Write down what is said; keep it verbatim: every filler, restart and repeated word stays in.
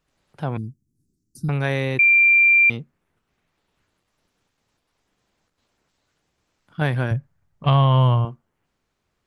多分、考え、はいはい。ああ、